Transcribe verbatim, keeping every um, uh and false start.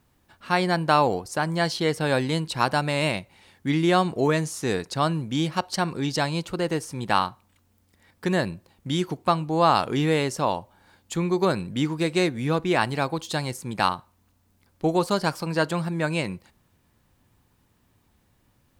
하이난다오 산야시에서 열린 좌담회에 윌리엄 오웬스 전 미 합참의장이 초대됐습니다. 그는 미 국방부와 의회에서 중국은 미국에게 위협이 아니라고 주장했습니다. 보고서 작성자 중 한 명인